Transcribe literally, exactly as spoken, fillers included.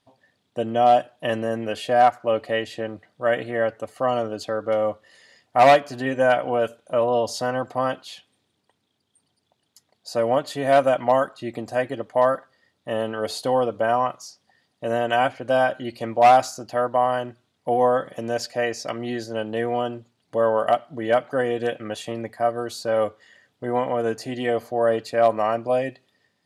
the nut and then the shaft location right here at the front of the turbo. I like to do that with a little center punch. So once you have that marked, you can take it apart and restore the balance. And then after that, you can blast the turbine, or in this case, I'm using a new one where we're up, we upgraded it and machined the covers. So we went with a T D O four H L nine blade.